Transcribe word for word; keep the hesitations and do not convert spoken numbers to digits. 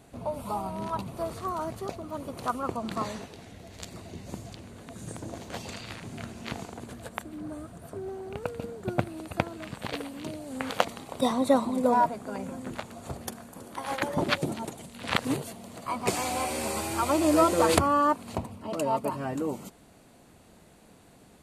Oh God, biasa aja perempuan kecam lah kompau. Jauh jauh lùm.เอาไว้ในรถเหรอครับไอแพดอะ